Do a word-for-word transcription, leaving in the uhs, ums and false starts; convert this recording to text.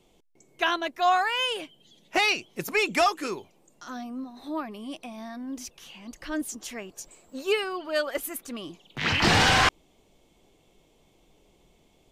Gamagori! Hey, it's me, Goku! I'm horny and can't concentrate. You will assist me.